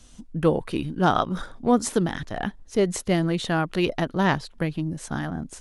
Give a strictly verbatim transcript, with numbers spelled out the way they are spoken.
Dorky, love, what's the matter? Said Stanley sharply, at last breaking the silence.